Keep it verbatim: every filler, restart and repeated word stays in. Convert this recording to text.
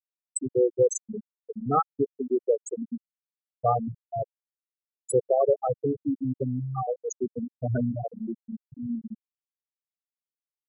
to their destiny, but not just to your destiny. God has. So, Father, I thank you even now as we can find that in you.